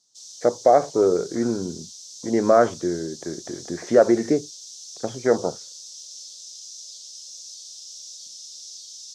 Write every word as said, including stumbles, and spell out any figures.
Ça passe euh, une, une image de, de, de, de fiabilité. Qu'est-ce que tu en penses?